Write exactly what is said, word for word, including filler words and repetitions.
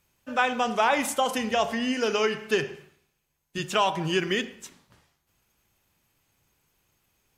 Weil man weiß, da sind ja viele Leute, die tragen hier mit.